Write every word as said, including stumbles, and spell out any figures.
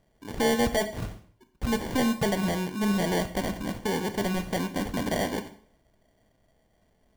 på något sätt, till exempel den här, den här läsaren som jag skrev för den här sentensen med brevet.